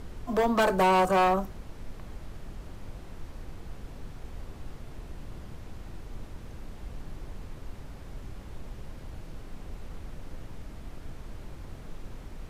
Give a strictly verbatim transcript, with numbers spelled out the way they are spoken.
bombardata.